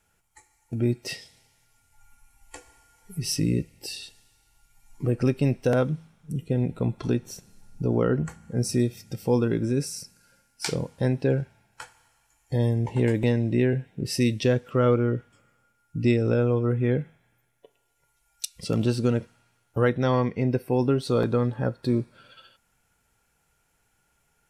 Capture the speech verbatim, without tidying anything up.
a bit. You see it by clicking tab. You can complete the word and see if the folder exists. So enter, and here again dir. You see Jack Router D L L over here. So I'm just gonna, right now I'm in the folder, so I don't have to